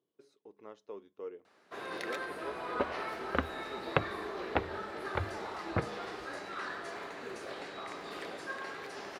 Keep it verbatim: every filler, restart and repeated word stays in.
от нашата аудитория.